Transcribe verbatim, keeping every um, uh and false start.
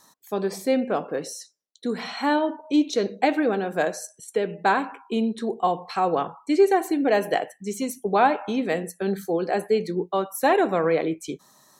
for the same purpose, to help each and every one of us step back into our power. This is as simple as that. This is why events unfold as they do outside of our reality.